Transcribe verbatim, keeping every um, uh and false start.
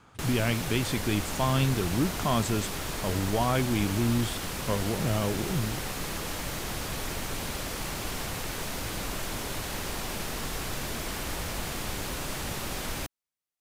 We basically find the root causes of why we lose or uh,